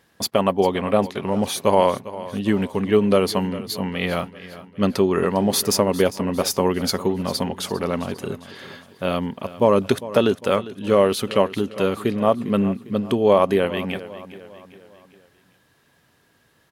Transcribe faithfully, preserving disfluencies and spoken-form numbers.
spänna bågen ordentligt. Man måste ha unicorn-grundare som, som är mentorer. Man måste samarbeta med de bästa organisationerna som Oxford eller M I T. Um, att bara dutta lite gör såklart lite skillnad, men, men då adderar vi inget.